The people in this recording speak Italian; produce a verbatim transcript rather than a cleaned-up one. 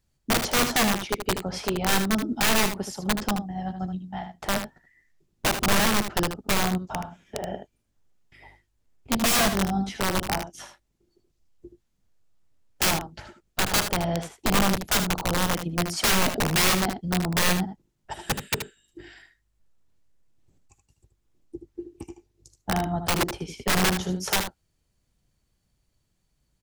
Ma ce ne sono cibi così, eh? Non, ora in questo momento non me ne vengono in mente, ma magari poi dopo provo un po'. L'inverno non ci vado pazzo. Pronto. A parte i nomi fanno colore di dimensioni umane, non umane. Eh, ma tantissimo, mangio un sacco.